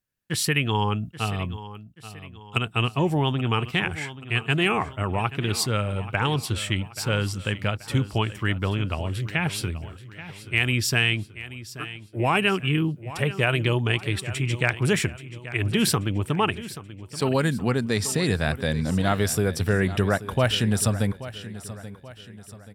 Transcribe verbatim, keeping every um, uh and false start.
Just sitting on, just um, sitting on, just um, sitting on, an, an overwhelming amount of cash, and, and they are. A Rocketus uh, balances sheet says that they've got two point three billion dollars in cash sitting there. And he's saying, why don't you take that and go make a strategic acquisition and do something with the money? So what did what did they say to that then? I mean, obviously that's a very direct question to something.